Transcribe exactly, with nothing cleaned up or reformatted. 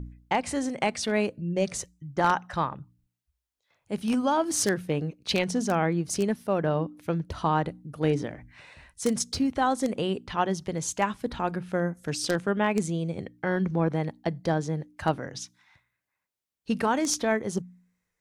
X as in X-ray mix dot com. If you love surfing, chances are you've seen a photo from Todd Glazer. Since two thousand eight, Todd has been a staff photographer for Surfer magazine and earned more than a dozen covers. He got his start as a